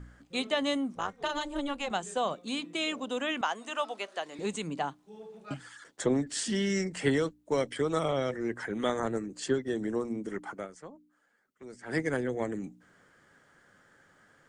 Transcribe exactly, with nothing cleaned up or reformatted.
일단은 막강한 현역에 맞서 일 대일 구도를 만들어 보겠다는 의지입니다. 정치 개혁과 변화를 갈망하는 지역의 민원들을 받아서 그런 걸 잘 해결하려고 하는